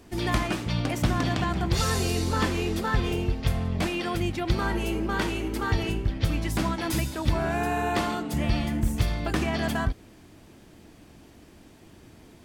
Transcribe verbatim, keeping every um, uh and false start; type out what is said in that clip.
It's not about the money, money, money. We don't need your money, money, money. We just wanna make the world dance. Forget about